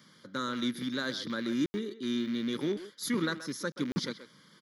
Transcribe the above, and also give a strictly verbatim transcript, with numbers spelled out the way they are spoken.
dans les villages malais et Nénéro sur l'axe ça que mon